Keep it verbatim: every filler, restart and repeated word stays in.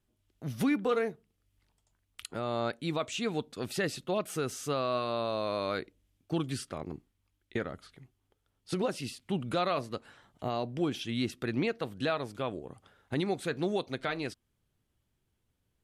выборы э, и вообще вот вся ситуация с э, Курдистаном иракским. Согласись, тут гораздо э, больше есть предметов для разговора. Они могут сказать, ну вот, наконец,